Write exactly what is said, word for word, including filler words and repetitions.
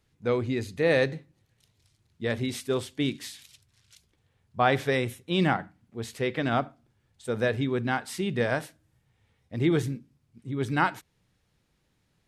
Though he is dead, yet he still speaks. By faith, Enoch was taken up so that he would not see death, and he was, he was not